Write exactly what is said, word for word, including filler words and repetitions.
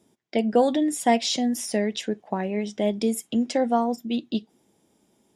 The golden section search requires that these intervals be equal.